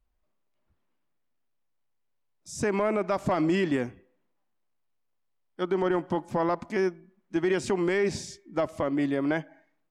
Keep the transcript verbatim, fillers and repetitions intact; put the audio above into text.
Semana da Família. Eu demorei um pouco para falar, porque deveria ser o mês da família, né?